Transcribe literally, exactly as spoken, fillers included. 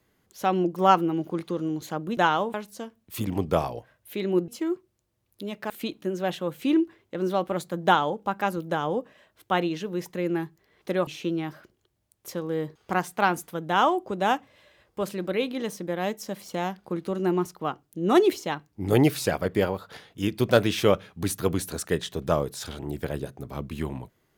самому главному культурному событию. Дао, кажется. Фильму Дао. Фильму Дао. Мне кажется, ты называешь его фильм, я бы назвала просто Дао, показу Дао. В Париже выстроено в трех помещениях целое пространство Дао, куда после Брейгеля собирается вся культурная Москва. Но не вся. Но не вся, во-первых. И тут надо еще быстро-быстро сказать, что Дао — это совершенно невероятного объема